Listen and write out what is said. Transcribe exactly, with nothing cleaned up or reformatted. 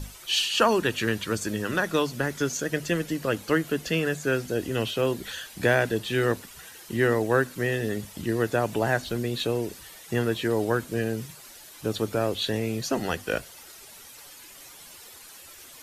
show that you're interested in him. And that goes back to Second Timothy like three fifteen. It says that, you know, show God that you're you're a workman and you're without blasphemy. Show him that you're a workman that's without shame. Something like that.